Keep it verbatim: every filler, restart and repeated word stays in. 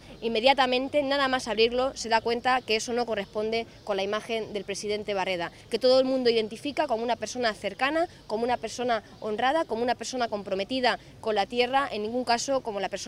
Inmediatamente, nada más abrirlo, se da cuenta que eso no corresponde con la imagen del presidente Barreda, que todo el mundo identifica como una persona cercana, como una persona honrada, como una persona comprometida con la tierra, en ningún caso como la persona